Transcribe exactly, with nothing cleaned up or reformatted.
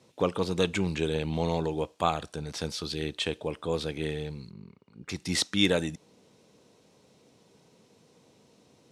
Qualcosa da aggiungere, monologo a parte, nel senso se c'è qualcosa che mhmm, che ti ispira di